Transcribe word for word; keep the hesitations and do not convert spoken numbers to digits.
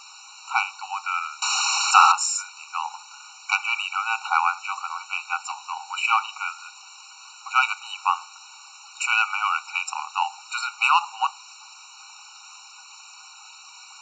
太多的杂事，你知道吗？感觉你留在台湾就很容易被人家找到。我需要一个人，我需要一个地方，觉得没有人可以找得到我，就是没有我。